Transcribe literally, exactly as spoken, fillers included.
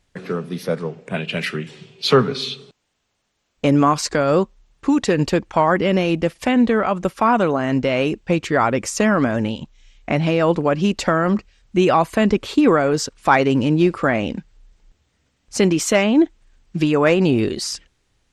Director of the Federal Penitentiary Service. In Moscow, Putin took part in a Defender of the Fatherland Day patriotic ceremony and hailed what he termed the authentic heroes fighting in Ukraine. Cindy Sain, V O A News.